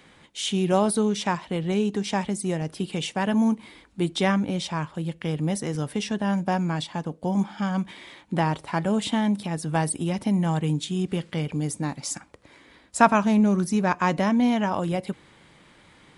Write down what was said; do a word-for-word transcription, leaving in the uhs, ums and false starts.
شیراز و شهر رید و شهر زیارتی کشورمون به جمع شهرهای قرمز اضافه شدن و مشهد و قم هم در تلاشند که از وضعیت نارنجی به قرمز نرسند. سفرهای نوروزی و عدم رعایت